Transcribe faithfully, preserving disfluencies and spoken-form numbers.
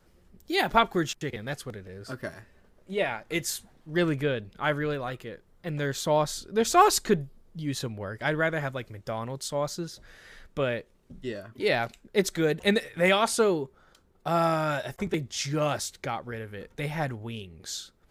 Yeah, popcorn chicken. That's what it is. Okay. Yeah, it's really good. I really like it. And their sauce, their sauce could use some work. I'd rather have like McDonald's sauces, but yeah, yeah, it's good. And they also, uh, I think they just got rid of it. They had wings.